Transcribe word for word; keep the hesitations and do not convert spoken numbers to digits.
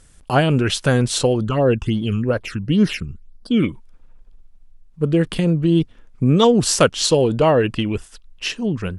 I understand solidarity in retribution, too. But there can be no such solidarity with children.